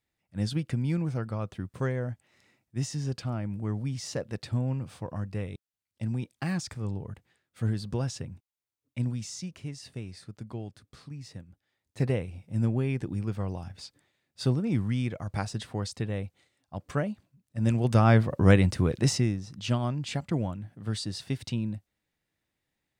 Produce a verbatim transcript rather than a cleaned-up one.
And as we commune with our God through prayer, this is a time where we set the tone for our day, and we ask the Lord for His blessing, and we seek His face with the goal to please Him today in the way that we live our lives. So let me read our passage for us today. I'll pray, and then we'll dive right into it. This is John chapter one, verses fifteen